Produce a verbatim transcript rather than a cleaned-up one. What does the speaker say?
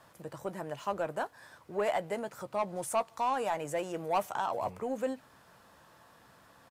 بتاخدها من الحجر ده، وقدمت خطاب مصادقه يعني زي موافقه او ابروفل